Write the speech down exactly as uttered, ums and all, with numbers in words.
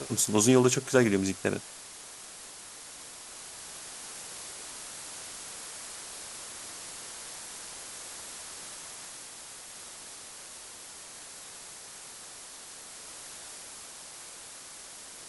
mısın? Uzun yolda çok güzel geliyor müzikleri.